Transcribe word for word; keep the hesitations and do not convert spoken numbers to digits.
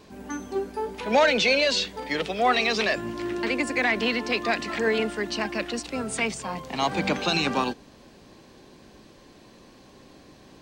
Good morning, genius. Beautiful morning, isn't it? I think it's a good idea to take Doctor Curry in for a checkup, just to be on the safe side. And I'll pick up plenty of bottles.